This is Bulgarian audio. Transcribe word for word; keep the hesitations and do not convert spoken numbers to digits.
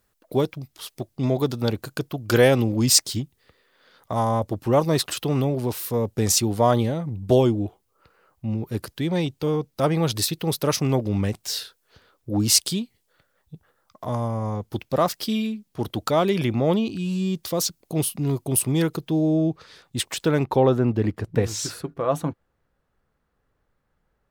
което мога да нарека като греяно уиски. А, популярно е изключително много в а, Пенсилвания. Бойло му е като име и то, там имаш действително страшно много мед, уиски, а, подправки, портокали, лимони и това се консумира като изключителен коледен деликатес. Супер, аз съм